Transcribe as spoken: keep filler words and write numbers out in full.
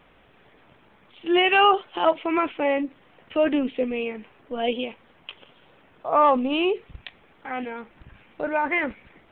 Little help from my friend, Producer Man, right here. Oh, me? I know. What about him?